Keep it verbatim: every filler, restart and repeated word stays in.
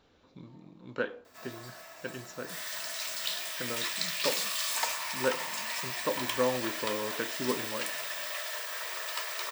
black thing and inside and the top black and top is brown with a taxi word in white.